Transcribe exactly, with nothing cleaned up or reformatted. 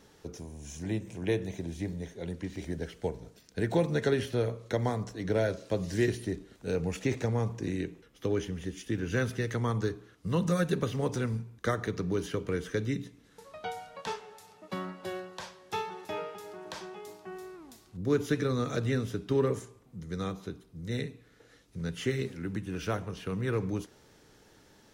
в летних или зимних олимпийских видах спорта. Рекордное количество команд играет под двести мужских команд и сто восемьдесят четыре женские команды. Но давайте посмотрим, как это будет все происходить. Будет сыграно одиннадцать туров, двенадцать дней и ночей. Любители шахмат всего мира будут